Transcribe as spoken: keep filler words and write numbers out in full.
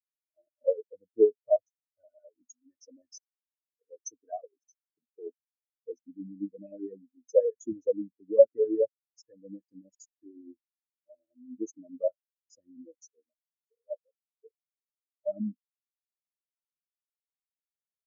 uh, of a broad cut, uh, which is an X M S. So I check it out. It's cool. Basically, when you leave an area, you can say, as soon as I leave the work area, send an S M S to um, this number saying this. Um,